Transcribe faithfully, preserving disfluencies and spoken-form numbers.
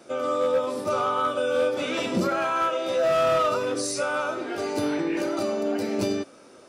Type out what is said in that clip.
Oh, Father, be proud of your Son.